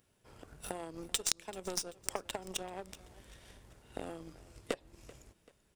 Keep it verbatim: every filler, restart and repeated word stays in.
um, just kind of as a part-time job. Um, yeah.